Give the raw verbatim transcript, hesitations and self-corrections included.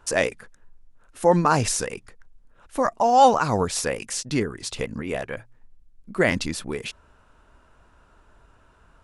sake, for my sake, for all our sakes, dearest Henrietta, grant his wish.